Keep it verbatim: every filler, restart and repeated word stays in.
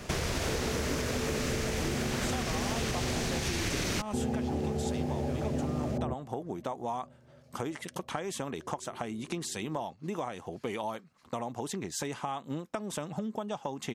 特朗普回答話：佢睇起上嚟確實係已經死亡，呢個係好悲哀。特朗普星期四下午登上空軍一號前